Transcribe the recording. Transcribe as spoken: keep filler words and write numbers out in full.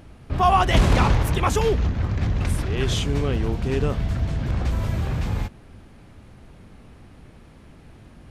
パワーでやっつけましょう。青春は余計だ。